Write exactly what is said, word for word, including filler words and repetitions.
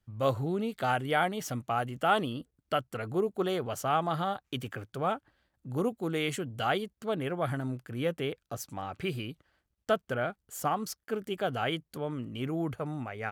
बहूनि कार्याणि सम्पादितानि तत्र गुरुकुले वसामः इति कृत्वा गुरुकुलेषु दायित्वनिर्वहणं क्रियते अस्माभिः तत्र सांस्कृतिकदायित्वं निरूढं मया